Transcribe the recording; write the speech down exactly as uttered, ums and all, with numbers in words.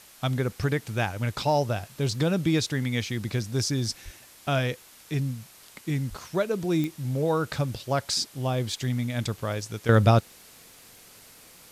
I'm going to predict that. I'm going to call that. There's going to be a streaming issue because this is a in, incredibly more complex live streaming enterprise that they're about.